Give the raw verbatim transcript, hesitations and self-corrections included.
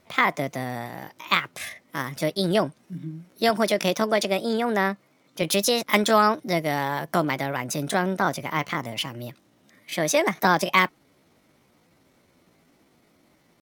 Pad 的 App 啊，就应用，嗯、用户就可以通过这个应用呢，就直接安装这个购买的软件，装到这个 iPad 上面。首先呢，到这个 App。